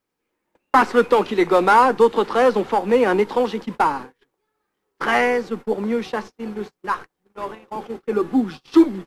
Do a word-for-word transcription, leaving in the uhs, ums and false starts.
Passe le temps qui les gomma, d'autres treize ont formé un étrange équipage. Treize pour mieux chasser le slark qui aurait rencontré le bouge Joumi.